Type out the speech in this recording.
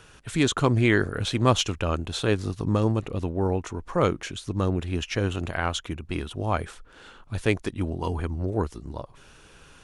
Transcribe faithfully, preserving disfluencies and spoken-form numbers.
If he has come here, as he must have done, to say that the moment of the world's reproach is the moment he has chosen to ask you to be his wife, I think that you will owe him more than love.